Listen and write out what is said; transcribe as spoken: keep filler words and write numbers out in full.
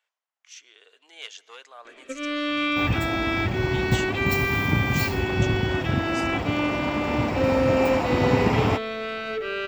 Či, nie, že do jedla, ale necítil nič.